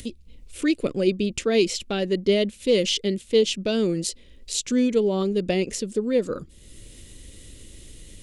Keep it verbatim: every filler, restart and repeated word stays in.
frequently be traced by the dead fish and fish bones strewed along the banks of the river.